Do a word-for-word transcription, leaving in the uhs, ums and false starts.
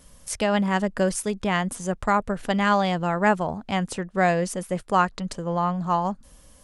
"Let's go and have a ghostly dance as a proper finale of our revel," answered Rose as they flocked into the long hall.